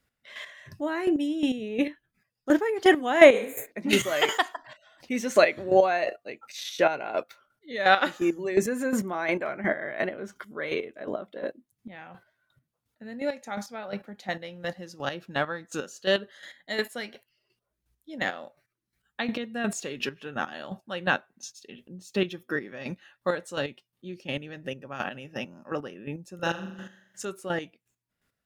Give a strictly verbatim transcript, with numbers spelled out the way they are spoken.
"Why me? What about your dead wife?" And he's like he's just like, "What? Like, shut up." Yeah. He loses his mind on her, and it was great. I loved it. Yeah. And then he, like, talks about, like, pretending that his wife never existed. And it's like, you know, I get that stage of denial. Like, not stage, stage of grieving, where it's like, you can't even think about anything relating to them. So it's like,